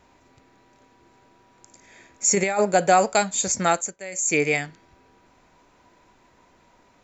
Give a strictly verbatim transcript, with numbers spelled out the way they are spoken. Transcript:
сериал гадалка шестнадцатая серия